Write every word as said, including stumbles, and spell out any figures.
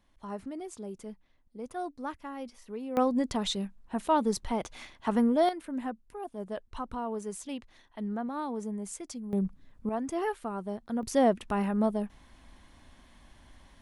Five minutes later, little black-eyed three-year-old Natasha, her father's pet, having learned from her brother that Papa was asleep and Mama was in the sitting room, ran to her father unobserved by her mother.